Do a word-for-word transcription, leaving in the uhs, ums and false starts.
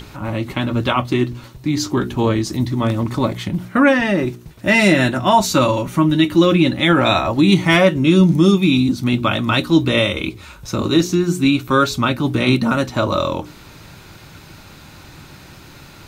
I kind of adopted these Squirt toys into my own collection. Hooray! And also, from the Nickelodeon era, we had new movies made by Michael Bay. So this is the first Michael Bay Donatello.